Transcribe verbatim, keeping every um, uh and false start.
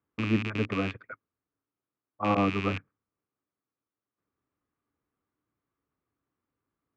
جدًا أنت بقى شكلك. آه دبي.